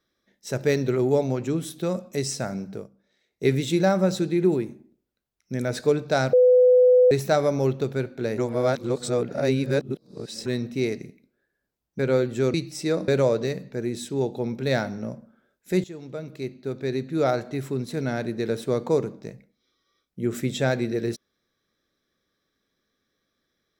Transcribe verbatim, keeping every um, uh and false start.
sapendolo uomo giusto e santo, e vigilava su di lui. Nell'ascoltarlo restava molto perplesso, volentieri. Però il giudizio Erode, per il suo compleanno, fece un banchetto per i più alti funzionari della sua corte, gli ufficiali delle